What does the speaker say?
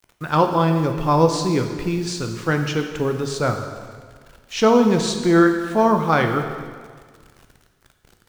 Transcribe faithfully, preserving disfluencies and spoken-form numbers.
outlining a policy of peace and friendship toward the South, showing a spirit far higher